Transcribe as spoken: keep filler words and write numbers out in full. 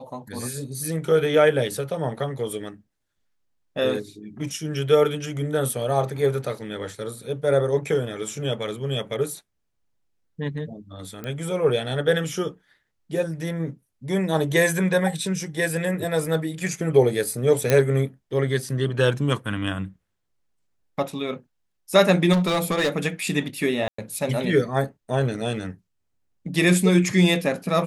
kanka orası. Sizin, sizin köyde yaylaysa tamam kanka o zaman. Ee, Evet. Üçüncü, dördüncü günden sonra artık evde takılmaya başlarız. Hep beraber okey oynarız. Şunu yaparız, bunu yaparız. Hı hı. Ondan sonra güzel olur yani. Hani benim şu geldiğim gün hani gezdim demek için şu gezinin en azından bir iki üç günü dolu geçsin. Yoksa her günü dolu geçsin diye bir derdim yok benim yani. Katılıyorum. Zaten bir noktadan sonra yapacak bir şey de bitiyor yani. Sen hani Bitiyor. A- aynen aynen. Giresun'a üç gün yeter.